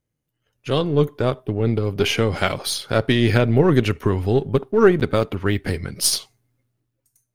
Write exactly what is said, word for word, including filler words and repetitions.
John looked out the window of the show house, happy he had mortgage approval, but worried about the repayments.